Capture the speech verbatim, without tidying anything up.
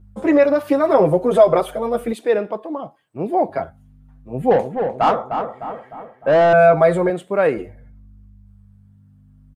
o primeiro da fila, não. Eu vou cruzar o braço e ficar lá na fila esperando pra tomar. Não vou, cara. Não vou, não vou. Tá, tá, tá, tá, tá. É mais ou menos por aí.